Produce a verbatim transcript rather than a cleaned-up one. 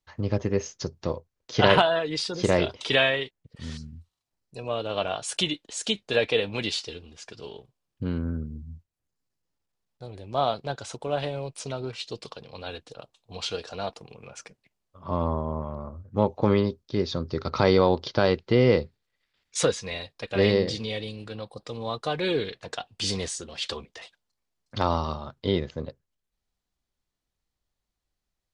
苦手です。ちょっと嫌い。ああ、一緒ですか。嫌い。嫌い。うん。で、まあだから好き、好きってだけで無理してるんですけど、うん。なのでまあなんかそこら辺をつなぐ人とかにもなれたら面白いかなと思いますけどね。ああ、もうコミュニケーションっていうか会話を鍛えて、そうですね。だからエンジで、ニアリングのこともわかる、なんかビジネスの人みたいな。ああ、いいですね。